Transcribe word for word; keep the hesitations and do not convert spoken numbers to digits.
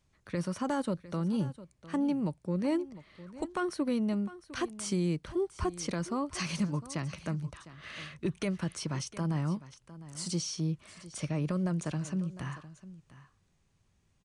그래서 사다 줬더니 한 입 먹고는 호빵 속에 있는 팥이 통팥이라서 자기는 먹지 않겠답니다. 으깬 팥이 맛있다나요? 수지씨, 제가 이런 남자랑 삽니다.